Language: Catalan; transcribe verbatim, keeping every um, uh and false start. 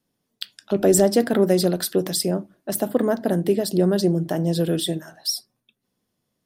El paisatge que rodeja l'explotació està format per antigues llomes i muntanyes erosionades.